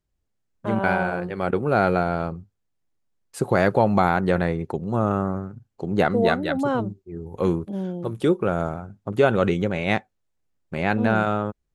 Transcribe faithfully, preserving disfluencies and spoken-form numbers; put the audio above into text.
nhưng mà À, nhưng mà đúng là là sức khỏe của ông bà anh dạo này cũng ờ, cũng giảm giảm xuống giảm đúng xuống không? nhiều. Ừ, Ừ. hôm trước là hôm trước anh gọi điện cho mẹ mẹ anh, Ừ.